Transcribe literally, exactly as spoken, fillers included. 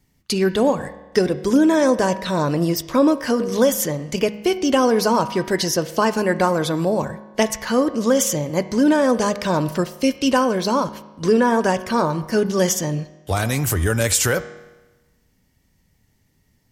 to your door. Go to Blue Nile dot com and use promo code LISTEN to get fifty dollars off your purchase of five hundred dollars or more. That's code LISTEN at Blue Nile dot com for fifty dollars off. Blue Nile dot com, code LISTEN. Planning for your next trip?